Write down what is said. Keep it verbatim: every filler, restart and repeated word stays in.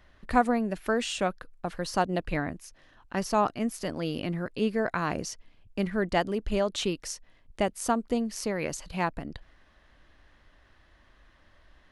Recovering the first shock of her sudden appearance, I saw instantly in her eager eyes, in her deadly pale cheeks, that something serious had happened.